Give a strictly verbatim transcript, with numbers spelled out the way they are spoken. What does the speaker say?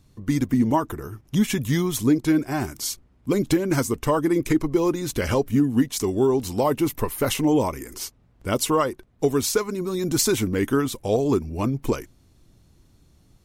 B two B marketer, you should use LinkedIn ads. LinkedIn has the targeting capabilities to help you reach the world's largest professional audience. That's right, over seventy million decision makers all in one place.